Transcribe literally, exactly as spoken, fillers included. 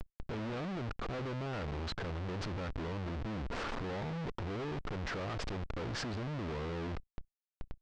A young and clever man was coming into that lonely booth from all contrasting places in the world.